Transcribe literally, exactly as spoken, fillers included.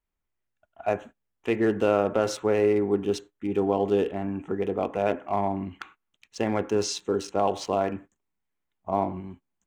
I figured the best way would just be to weld it and forget about that. Um, same with this first valve slide. Um,